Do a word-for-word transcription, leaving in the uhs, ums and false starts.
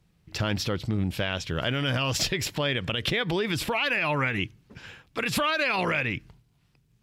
time starts moving faster. I don't know how else to explain it, but I can't believe it's Friday already. But it's Friday already.